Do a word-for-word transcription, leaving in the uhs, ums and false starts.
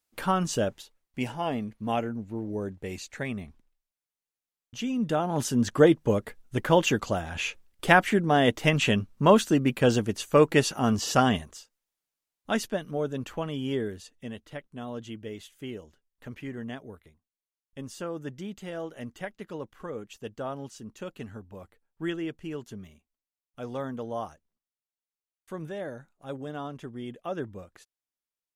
concepts behind modern reward-based training. Gene Donaldson's great book, The Culture Clash, captured my attention mostly because of its focus on science. I spent more than twenty years in a technology-based field, computer networking, and so the detailed and technical approach that Donaldson took in her book really appealed to me. I learned a lot. From there, I went on to read other books,